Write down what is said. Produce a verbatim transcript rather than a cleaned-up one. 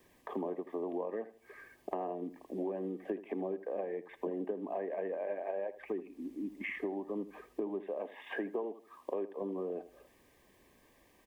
come out of the water. And when they came out, I explained them. I, I, I actually showed them there was a seagull out on the